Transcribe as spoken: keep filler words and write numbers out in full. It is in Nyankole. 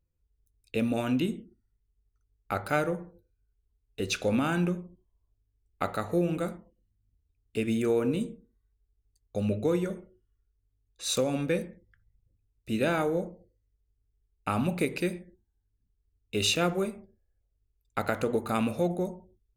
emondi, akaro, ekikomando, akahunga, ebiyooni, omugoyo, sombe, pirawo, amukeke, eshabwe, akatogo ka muhogo.